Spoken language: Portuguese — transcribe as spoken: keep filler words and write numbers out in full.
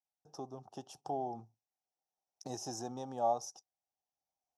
tudo, porque, tipo, esses M M Os